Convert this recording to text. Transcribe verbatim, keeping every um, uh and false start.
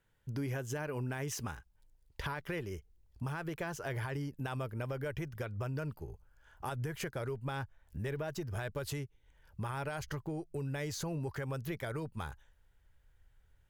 दुई हजार उन्नाइसमा ठाकरेले महाविकास अघाडी नामक नवगठित गठबन्धनको अध्यक्षका रूपमा निर्वाचित भएपछि महाराष्ट्रको उन्नाइसौँ मुख्यमन्त्रीका रूपमा